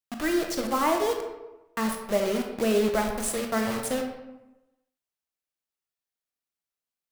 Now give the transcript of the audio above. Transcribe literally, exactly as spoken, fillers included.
Bring it to Violet? Asked Benny, waiting breathlessly for an answer.